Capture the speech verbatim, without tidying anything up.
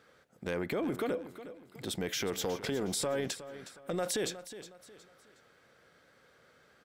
There we go, we've got it. Just make sure it's all clear inside, and that's it.